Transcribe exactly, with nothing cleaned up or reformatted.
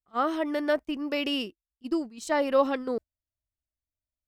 ಆ ಹಣ್ಣನ್ನ ತಿನ್ಬೇಡಿ. ಇದು ವಿಷ ಇರೋ ಹಣ್ಣು.